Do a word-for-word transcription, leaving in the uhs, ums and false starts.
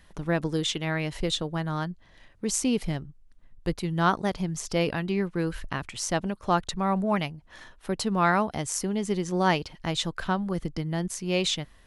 the revolutionary official went on. "Receive him, but do not let him stay under your roof after seven o'clock tomorrow morning, for tomorrow, as soon as it is light, I shall come with a denunciation